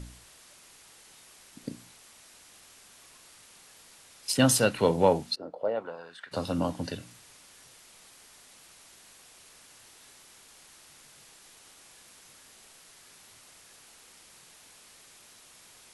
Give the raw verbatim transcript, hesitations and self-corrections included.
Tiens, c'est à toi. Waouh, c'est incroyable euh, ce que tu es en train de me raconter là.